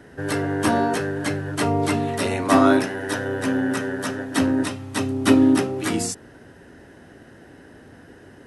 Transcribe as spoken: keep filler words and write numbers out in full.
A minor, B.